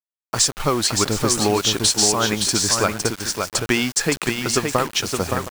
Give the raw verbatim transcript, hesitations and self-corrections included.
I suppose he would have his lordship's signing to this letter to be taken as a voucher for him.